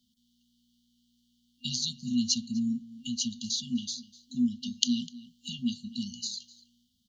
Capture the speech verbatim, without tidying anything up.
Esta ocurrencia creó en ciertas zonas, como Antioquia y el Viejo Caldas.